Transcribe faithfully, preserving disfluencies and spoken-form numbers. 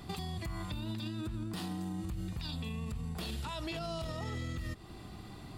I'm yours.